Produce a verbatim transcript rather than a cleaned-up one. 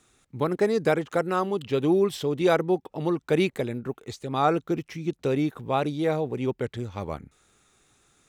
بۄنہٕ کَنہِ درٕج کرنہٕ آمُت جدول سعودی عربُک ام القری کیلنڈرُک استعمال کٔرِتھ چھُ یہِ تٲریخ واریٛاہَو ؤرۍ یَو پٮ۪ٹھ ہاوان۔